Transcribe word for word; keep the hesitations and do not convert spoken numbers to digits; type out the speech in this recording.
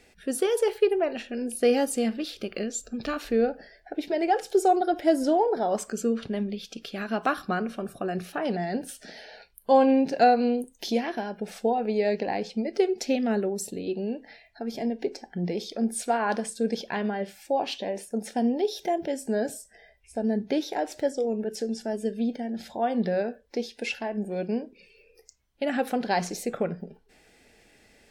für sehr, sehr viele Menschen sehr, sehr wichtig ist. Und dafür habe ich mir eine ganz besondere Person rausgesucht, nämlich die Chiara Bachmann von Fräulein Finance. Und ähm, Chiara, bevor wir gleich mit dem Thema loslegen, habe ich eine Bitte an dich. Und zwar, dass du dich einmal vorstellst. Und zwar nicht dein Business, sondern dich als Person, beziehungsweise wie deine Freunde dich beschreiben würden, innerhalb von dreißig Sekunden.